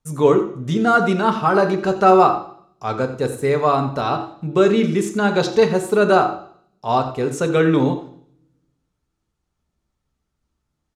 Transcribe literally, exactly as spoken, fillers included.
ಗಳು ದಿನಾ ದಿನ ಹಾಳಾಗ್ಲಿಕತ್ತಾವ. ಅಗತ್ಯ ಸೇವಾ ಅಂತ ಬರೀ ಲಿಸ್ಟ್ನಾಗಷ್ಟೇ ಹೆಸ್ರದ. ಆ ಕೆಲ್ಸಗಳ್ನು